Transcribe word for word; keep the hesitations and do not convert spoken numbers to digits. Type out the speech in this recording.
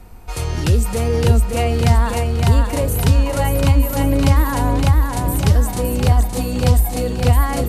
Есть далекая и красивая земля, звезды яркие сверкают